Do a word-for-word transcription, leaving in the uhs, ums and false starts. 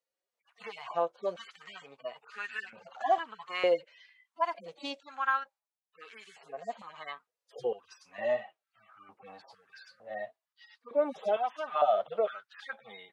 綺麗な顔つんできたねみたいな、そういうあるので、誰かに聞いてもらうっていいですよね、その辺。そうですね。本当にそうですね。そこに探せば、例えば近くに